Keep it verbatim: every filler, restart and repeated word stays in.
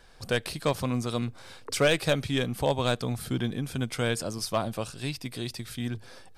Der Kicker von unserem Trailcamp hier in Vorbereitung für den Infinite Trails, also es war einfach richtig, richtig viel